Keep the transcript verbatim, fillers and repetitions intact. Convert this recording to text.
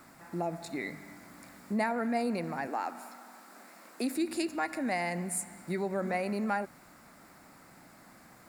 loved you. Now remain in my love. If you keep my commands, you will remain in my love.